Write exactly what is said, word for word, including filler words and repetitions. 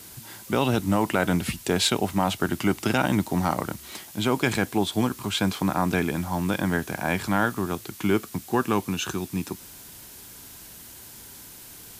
belde het noodlijdende Vitesse of Maasberg de club draaiende kon houden. En zo kreeg hij plots honderd procent van de aandelen in handen en werd hij eigenaar doordat de club een kortlopende schuld niet op